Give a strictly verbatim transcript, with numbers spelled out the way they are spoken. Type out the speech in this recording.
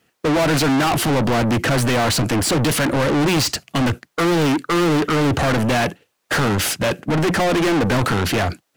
the waters are not full of blood because they are something so different, or at least on the early, early, early part of that curve. That, what do they call it again? The bell curve, yeah.